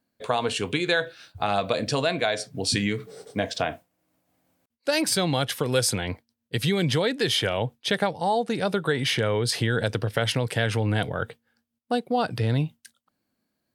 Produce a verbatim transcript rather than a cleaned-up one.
I promise you'll be there. Uh, but until then, guys, we'll see you next time. Thanks so much for listening. If you enjoyed this show, check out all the other great shows here at the Professional Casual Network. Like what, Danny?